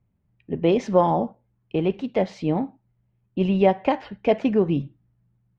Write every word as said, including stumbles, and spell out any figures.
Le baseball et l'équitation, il y a quatre catégories.